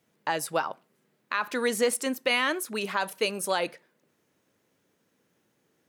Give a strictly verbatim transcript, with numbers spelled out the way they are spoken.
as well. After resistance bands, we have things like